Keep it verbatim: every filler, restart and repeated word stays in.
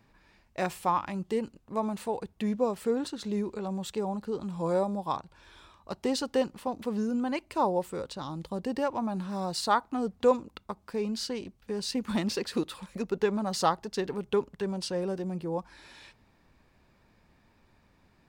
erfaring, den, hvor man får et dybere følelsesliv, eller måske ovenikøbet en højere moral. Og det er så den form for viden, man ikke kan overføre til andre. Det er der, hvor man har sagt noget dumt, og kan indse ved at se på ansigtsudtrykket på det, man har sagt det til. Det var dumt, det man sagde, eller det man gjorde.